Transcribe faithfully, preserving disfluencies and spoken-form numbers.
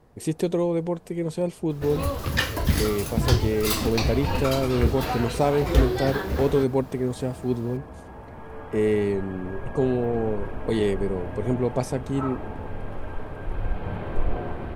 Existe otro deporte que no sea el fútbol. Eh, pasa que el comentarista de deporte no sabe comentar otro deporte que no sea fútbol. Eh, es como, oye, pero por ejemplo pasa aquí